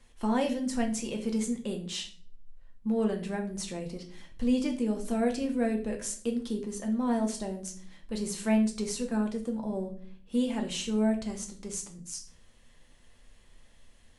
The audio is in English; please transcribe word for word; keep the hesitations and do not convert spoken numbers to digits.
Five and twenty if it is an inch. Morland remonstrated, pleaded the authority of road books, innkeepers and milestones, but his friend disregarded them all. He had a surer test of distance.